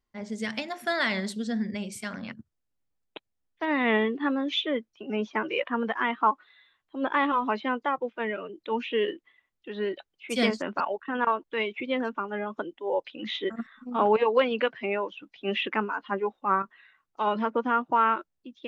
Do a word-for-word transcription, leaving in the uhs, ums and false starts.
还是这样。哎，那芬兰人是不是很内向呀？当然，他们是挺内向的耶，他们的爱好，他们的爱好好像大部分人都是就是去健身，健身房。我看到对去健身房的人很多，平时呃，嗯我有问一个朋友说平时干嘛，他就花，呃，他说他花一天